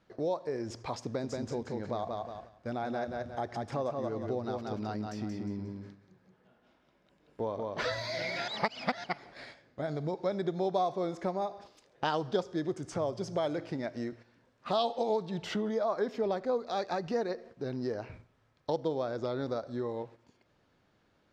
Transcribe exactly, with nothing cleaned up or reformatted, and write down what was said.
what is Pastor Benson talking about, then I, I, I can tell that you were born after nineteen... What? when, the, when did the mobile phones come out? I'll just be able to tell just by looking at you how old you truly are. If you're like, oh, I, I get it, then yeah. Otherwise, I know that you're